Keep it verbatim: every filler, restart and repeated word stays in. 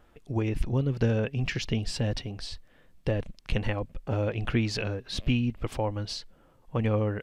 with one of the interesting settings that can help uh, increase uh, speed, performance on your